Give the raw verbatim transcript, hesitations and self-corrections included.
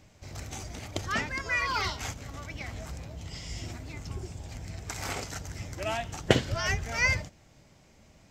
Come over here. Come here. Good eye.